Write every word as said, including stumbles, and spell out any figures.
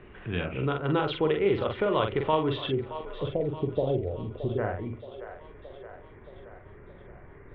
Yeah. And that, and that's what it is. I feel like if I was to if I was to buy one today,